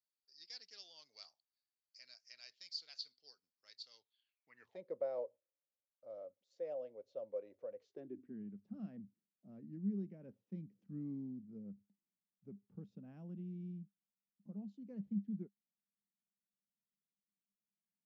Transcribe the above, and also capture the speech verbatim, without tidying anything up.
you got to get along well. And, uh, and I think so that's important, right? So when you think about uh, sailing with somebody for an extended period of time, uh, you really got to think through the, the personality, but also you got to think through the